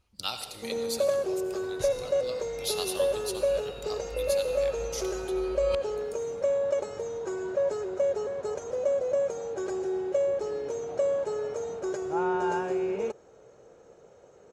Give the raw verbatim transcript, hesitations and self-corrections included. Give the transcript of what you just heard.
Nach dem Ende seiner Laufbahn als Sportler besaß Robinson einen Pub in seiner Heimatstadt.